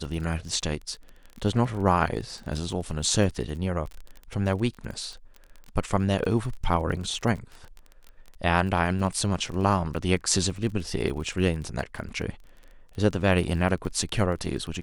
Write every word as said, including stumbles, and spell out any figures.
of the United States does not arise, as is often asserted in Europe, from their weakness, but from their overpowering strength, and I am not so much alarmed at the excessive liberty which reigns in that country, as at the very inadequate securities which